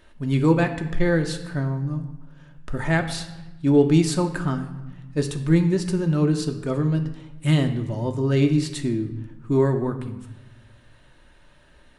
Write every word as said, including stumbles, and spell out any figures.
When you go back to Paris, Colonel, perhaps you will be so kind as to bring this to the notice of government and of all the ladies, too, who are working.